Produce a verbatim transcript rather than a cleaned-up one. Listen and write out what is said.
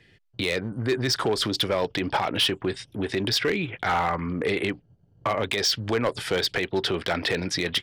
yeah, th- this course was developed in partnership with, with industry. Um, it, it, I guess we're not the first people to have done tenancy education